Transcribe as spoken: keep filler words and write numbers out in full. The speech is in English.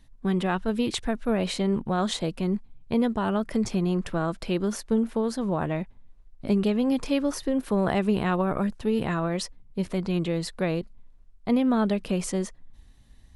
one drop of each preparation well shaken in a bottle containing twelve tablespoonfuls of water, and giving a tablespoonful every hour or three hours if the danger is great, and in milder cases,